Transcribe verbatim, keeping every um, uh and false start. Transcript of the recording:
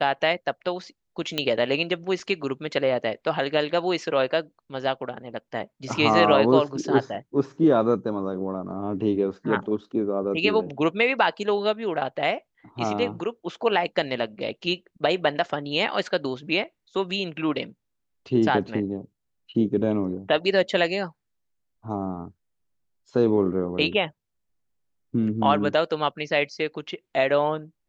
आता है तब तो उस कुछ नहीं कहता, लेकिन जब वो इसके ग्रुप में चले जाता है तो हल्का हल्का वो इस रॉय का मजाक उड़ाने लगता है, जिसकी वजह से हाँ रॉय को और उस, गुस्सा आता उस है। उसकी आदत है मजाक उड़ाना। हाँ ठीक है, उसकी हाँ अब तो उसकी आदत ठीक है, ही वो है। ग्रुप में भी बाकी लोगों का भी उड़ाता है, इसीलिए हाँ ग्रुप उसको लाइक करने लग गया है कि भाई बंदा फनी है और इसका दोस्त भी है, सो वी इंक्लूड हिम ठीक है साथ में। ठीक है। ठीक है, डन हो गया। तभी तो अच्छा लगेगा। हाँ सही बोल रहे हो भाई। ठीक है। हम्म और हम्म। बताओ तुम अपनी साइड से कुछ एड ऑन।